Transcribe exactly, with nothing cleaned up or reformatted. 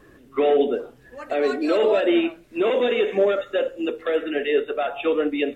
golden. I mean, nobody nobody is more upset than the president is about children being